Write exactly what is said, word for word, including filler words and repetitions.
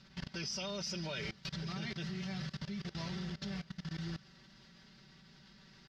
They saw us and waved. Tonight we have people all over town.